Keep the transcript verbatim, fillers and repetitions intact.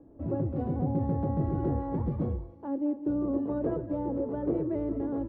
बता। अरे तू मोरो प्यार वाली में ना